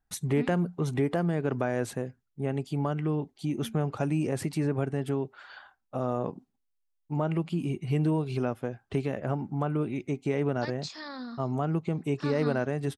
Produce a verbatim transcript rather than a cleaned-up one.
उस डेटा में उस डेटा में अगर बायस है, यानी कि मान लो कि उसमें हम खाली ऐसी चीजें भरते हैं जो आ, मान लो कि हिंदुओं के खिलाफ है, ठीक है, हम मान लो ए- एक एआई बना रहे हैं। अच्छा। हाँ, मान लो कि हम एक हाँ एआई हाँ। बना रहे हैं जिस